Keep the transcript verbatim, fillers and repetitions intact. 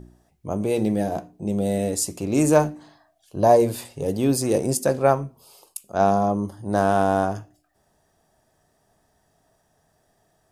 Mwambie nime nimesikiliza live ya juzi ya Instagram um, na